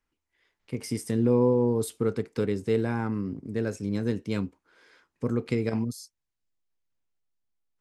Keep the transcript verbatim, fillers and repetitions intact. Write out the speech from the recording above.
que existen los protectores de la, mm, de las líneas del tiempo. Por lo que digamos,